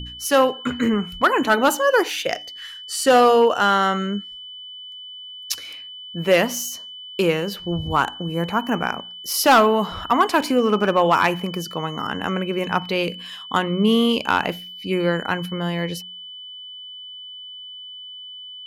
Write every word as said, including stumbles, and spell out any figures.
So we're going to talk about some other shit. So um, this is what we are talking about. So I want to talk to you a little bit about what I think is going on. I'm going to give you an update on me. Uh, if you're unfamiliar, just